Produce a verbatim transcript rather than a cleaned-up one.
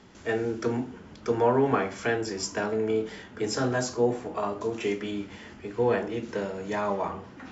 and tom~ tomorrow my friends is telling me Vincent let's go for uh go J_B we go and eat the 鸭王